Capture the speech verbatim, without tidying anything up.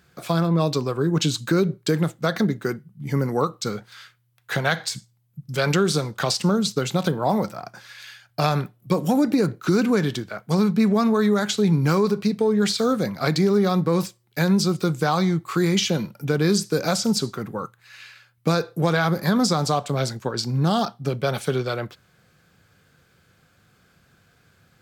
final mile delivery, which is good, dignif- that can be good human work to connect vendors and customers. There's nothing wrong with that. Um, but what would be a good way to do that? Well, it would be one where you actually know the people you're serving, ideally on both ends of the value creation that is the essence of good work. But what Amazon's optimizing for is not the benefit of that employee.